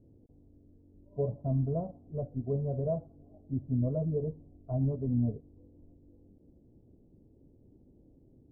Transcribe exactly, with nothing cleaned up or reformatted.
Por San Blas la cigüeña verás, y si no la vieres, año de nieve.